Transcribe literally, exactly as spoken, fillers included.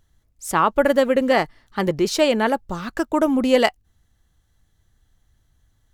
சாப்பிடுறத விடுங்க, அந்த டிஷ்ஷ என்னால பாக்க கூட முடியல.